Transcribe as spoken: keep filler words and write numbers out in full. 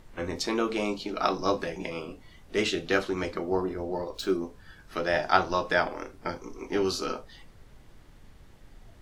a Nintendo GameCube. I love that game. They should definitely make a Wario World two for that. I love that one. It was a